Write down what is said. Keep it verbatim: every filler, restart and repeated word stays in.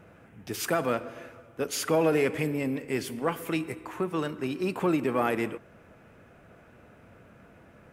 discover that scholarly opinion is roughly equivalently equally divided